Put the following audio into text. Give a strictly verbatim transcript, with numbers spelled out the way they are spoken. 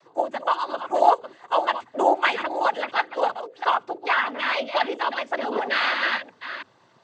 กูจะต่อมาพูดเอาแบบดูไปทั้งหมดแล้วก็ตรวจสอบทุกอย่างไงแค่ที่จะไปเสนอหัวหน้า